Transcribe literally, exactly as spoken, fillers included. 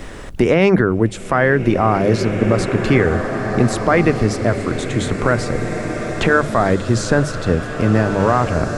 The anger which fired the eyes of the musketeer, in spite of his efforts to suppress it, terrified his sensitive inamorata.